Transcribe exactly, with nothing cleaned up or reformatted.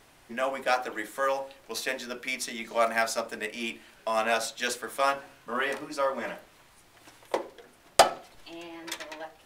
You know we got the referral. We'll send you the pizza. You go out and have something to eat on us just for fun. Maria, who's our winner?